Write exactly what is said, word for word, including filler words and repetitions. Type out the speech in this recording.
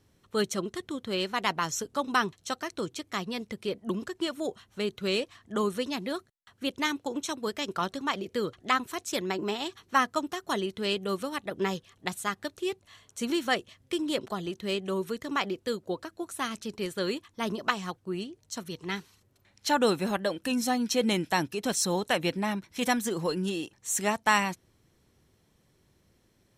vừa chống thất thu thuế và đảm bảo sự công bằng cho các tổ chức cá nhân thực hiện đúng các nghĩa vụ về thuế đối với nhà nước. Việt Nam cũng trong bối cảnh có thương mại điện tử đang phát triển mạnh mẽ và công tác quản lý thuế đối với hoạt động này đặt ra cấp thiết. Chính vì vậy, kinh nghiệm quản lý thuế đối với thương mại điện tử của các quốc gia trên thế giới là những bài học quý cho Việt Nam. Trao đổi về hoạt động kinh doanh trên nền tảng kỹ thuật số tại Việt Nam khi tham dự hội nghị ét giê a tê a